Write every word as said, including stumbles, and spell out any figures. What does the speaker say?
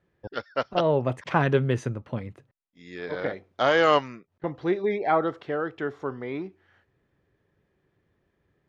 Oh, that's kind of missing the point. Yeah. Okay. I um Completely out of character for me.